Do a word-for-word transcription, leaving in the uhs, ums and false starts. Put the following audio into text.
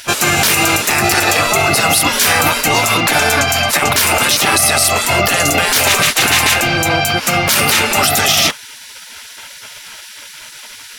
Людям смотрим в око, тем, кто на счастье смотрит без ока, потому что